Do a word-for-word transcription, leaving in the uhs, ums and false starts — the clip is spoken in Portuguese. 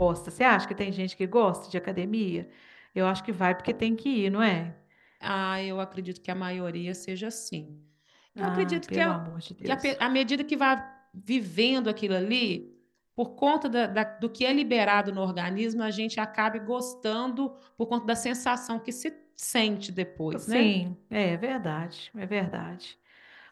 Gosta. Você acha que tem gente que gosta de academia? Eu acho que vai porque tem que ir, não é? Ah, eu acredito que a maioria seja assim. Eu Ah, acredito que pelo a amor de que a pe Deus. à medida que vai vivendo aquilo ali, por conta da da do que é liberado no organismo, a gente acabe gostando por conta da sensação que se sente depois, né. Sim, é verdade, é verdade.